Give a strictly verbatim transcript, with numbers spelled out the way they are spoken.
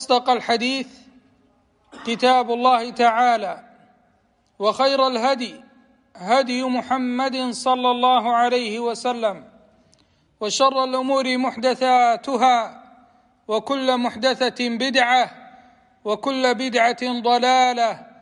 أصدق الحديث كتاب الله تعالى، وخير الهدي هدي محمد صلى الله عليه وسلم، وشر الأمور محدثاتها، وكل محدثة بدعة، وكل بدعة ضلالة،